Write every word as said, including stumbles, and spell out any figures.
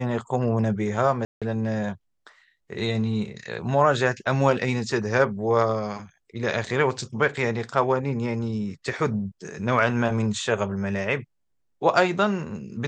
يعني يقومون بها مثلا، يعني مراجعة الأموال أين تذهب وإلى آخره، وتطبيق يعني قوانين يعني تحد نوعا ما من شغب الملاعب. وأيضا